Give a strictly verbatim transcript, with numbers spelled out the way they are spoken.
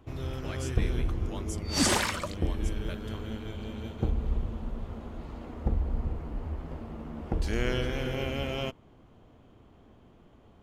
Twice daily, once in the morning, once at bedtime. Damn.